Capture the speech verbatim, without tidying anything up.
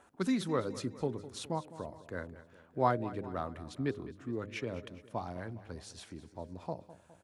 With these words he pulled up the smock frock, and, winding it around his middle, drew a chair to the fire and placed his feet upon the hob.